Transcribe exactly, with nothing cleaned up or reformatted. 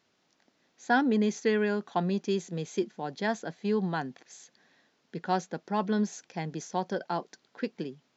some ministerial committees may sit for just a few months because the problems can be sorted out quickly